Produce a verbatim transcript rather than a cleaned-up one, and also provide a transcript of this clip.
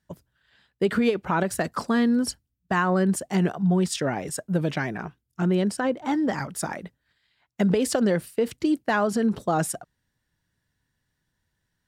They create products that cleanse, balance, and moisturize the vagina on the inside and the outside. And based on their fifty thousand plus